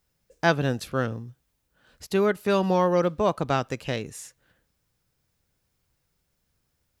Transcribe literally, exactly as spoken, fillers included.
evidence room. Stuart Fillmore wrote a book about the case.